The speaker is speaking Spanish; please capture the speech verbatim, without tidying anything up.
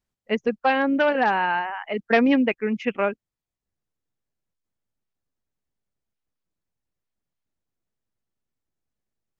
Estoy pagando la, el premium de Crunchyroll.